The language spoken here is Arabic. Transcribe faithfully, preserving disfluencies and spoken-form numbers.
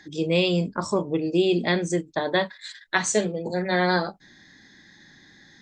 جناين، اخرج بالليل انزل بتاع ده احسن من ان انا